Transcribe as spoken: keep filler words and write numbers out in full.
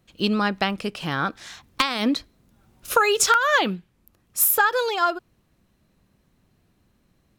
in my bank account and free time. Suddenly I was